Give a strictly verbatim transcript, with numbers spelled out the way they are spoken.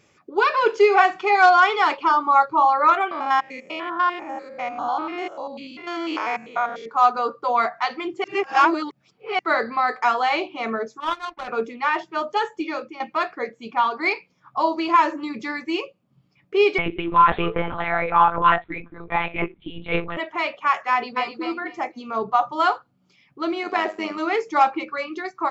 Webo two has Carolina, Kalmar, Colorado, Anaheim, Chicago, Thor, Edmonton, Pittsburgh, Mark, L A, Hammer, Toronto, Webo two, Nashville, Dusty Joe, Tampa, Kurt C, Calgary, Ovi has New Jersey, P J C, Washington, Larry, Ottawa, Three Crew, Vegas, T J, Winnipeg, Cat Daddy, Vancouver, Techimo, Buffalo, Lemieux, Saint Louis, Dropkick Rangers,